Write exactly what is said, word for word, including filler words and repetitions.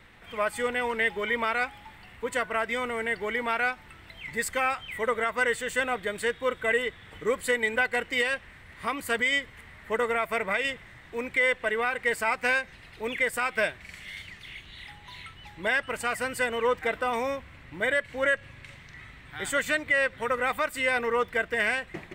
वासियों ने उन्हें गोली मारा, कुछ अपराधियों ने उन्हें गोली मारा, जिसका फोटोग्राफर एसोसिएशन ऑफ जमशेदपुर कड़ी रूप से निंदा करती है। हम सभी फोटोग्राफर भाई उनके परिवार के साथ हैं, उनके साथ हैं। मैं प्रशासन से अनुरोध करता हूं, मेरे पूरे एसोसिएशन के फोटोग्राफर्स ये अनुरोध करते हैं